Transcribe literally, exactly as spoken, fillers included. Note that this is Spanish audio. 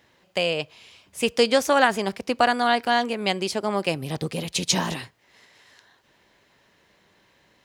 Te, si estoy yo sola, si no es que estoy parando a hablar con alguien, me han dicho como que, mira, tú quieres chichar.